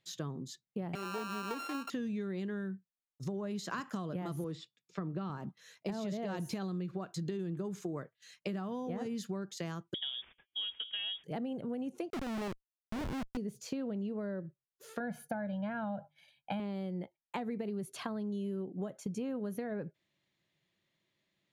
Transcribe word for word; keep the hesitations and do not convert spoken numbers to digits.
stones. Yes. And when you listen to your inner voice, I call it yes. my voice from God. It's oh, just it God telling me what to do and go for it. It always yep. works out. I mean, when you think about it, do this too, when you were first starting out and everybody was telling you what to do, was there a